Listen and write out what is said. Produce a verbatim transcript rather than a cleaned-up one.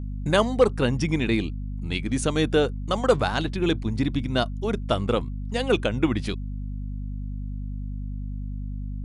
Number ക്രഞ്ചിങ്ങിനിടയിൽ നികുതി സമയത്ത് നമ്മുടെ വാലറ്റുകളെ പുഞ്ചിരിപ്പിക്കുന്ന ഒരു തന്ത്രം ഞങ്ങൾ കണ്ടുപിടിച്ചു.